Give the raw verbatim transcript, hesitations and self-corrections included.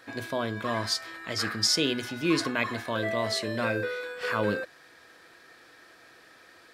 magnifying glass, as you can see, and if you've used a magnifying glass you'll know how it